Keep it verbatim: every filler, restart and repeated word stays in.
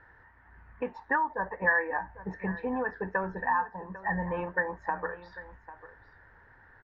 Its built-up area is continuous with those of Athens and the neighbouring suburbs.